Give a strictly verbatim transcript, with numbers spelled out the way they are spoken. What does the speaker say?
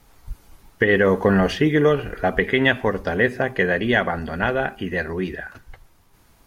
Pero con los siglos la pequeña fortaleza quedaría abandonada y derruida.